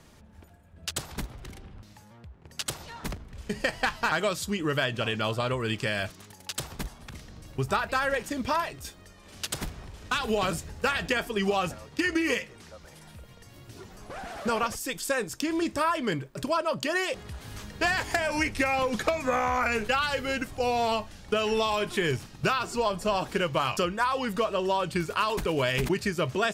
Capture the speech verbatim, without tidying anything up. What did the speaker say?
I got sweet revenge on him now, so I don't really care. Was that direct impact? That was. That definitely was. Give me it. No, that's Sixth Sense. Give me Diamond. Do I not get it? There we go. Come on. Diamond for the launchers. That's what I'm talking about. So now we've got the launchers out the way, which is a blessing.